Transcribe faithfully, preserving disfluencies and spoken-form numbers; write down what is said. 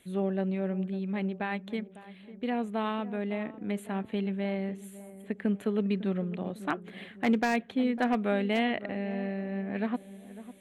zorlanıyorum diyeyim. Hani belki biraz daha böyle mesafeli ve sıkıntılı bir durumda olsam, hani belki daha böyle e, rahat